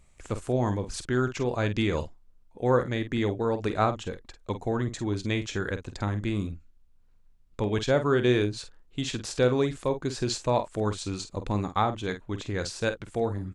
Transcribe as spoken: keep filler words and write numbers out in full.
the form of spiritual ideal, or it may be a worldly object, according to his nature at the time being. But whichever it is, he should steadily focus his thought forces upon the object which he has set before him.